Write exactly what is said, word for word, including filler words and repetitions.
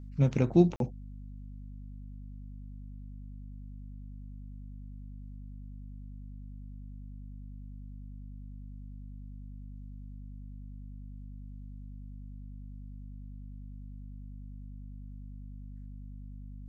Me preocupo.